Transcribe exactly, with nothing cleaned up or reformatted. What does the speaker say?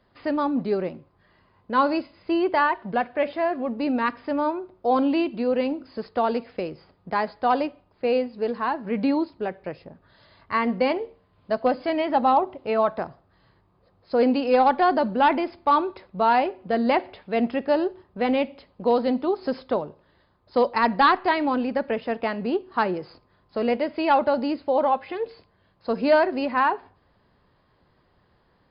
maximum during. Now we see that blood pressure would be maximum only during systolic phase. Diastolic phase will have reduced blood pressure. And then the question is about aorta. So in the aorta, the blood is pumped by the left ventricle when it goes into systole. So at that time only the pressure can be highest. So let us see out of these four options. So here we have